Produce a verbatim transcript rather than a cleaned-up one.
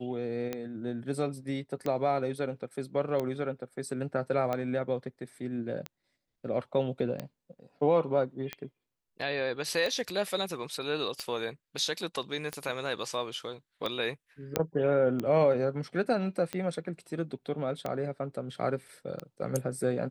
والريزلتس دي تطلع بقى على يوزر انترفيس بره، واليوزر انترفيس اللي انت هتلعب عليه اللعبة وتكتب فيه ال- الارقام وكده يعني. حوار بقى كبير كده. ايوه أيوة. بس هي شكلها فعلا هتبقى مسلية للاطفال يعني، بس شكل التطبيق ان انت تعملها هيبقى صعب شويه ولا ايه؟ بالظبط. هي ال- اه هي مشكلتها ان انت في مشاكل كتير الدكتور ما قالش عليها، فانت مش عارف آه، تعملها ازاي يعني.